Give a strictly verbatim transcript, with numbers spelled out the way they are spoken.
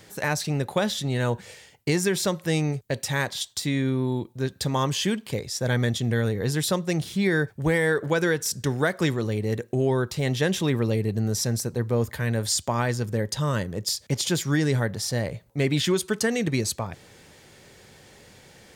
asking the question, you know, is there something attached to the Tamam Shud case that I mentioned earlier? Is there something here where, whether it's directly related or tangentially related in the sense that they're both kind of spies of their time? It's it's just really hard to say. Maybe she was pretending to be a spy.